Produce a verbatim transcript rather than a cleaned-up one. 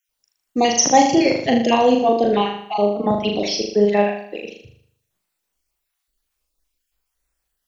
Mae'r teledu yn dal i fod yma fel mod i felly gwylio rygbi.